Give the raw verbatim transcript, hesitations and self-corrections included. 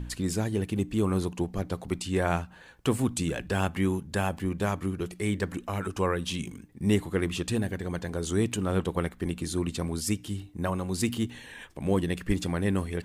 msikilizaji, lakini pia unaweza kutupata kupitia tovuti ya w w w dot a w r dot org. Nikukaribisha tena katika matangazo yetu, na leo tutakuwa na kipindi kizuri cha muziki na wanamuziki pamoja na kipindi cha maneno